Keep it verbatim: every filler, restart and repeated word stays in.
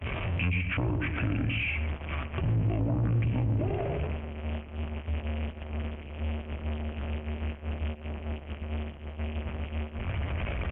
Discharge case and lowered into the well.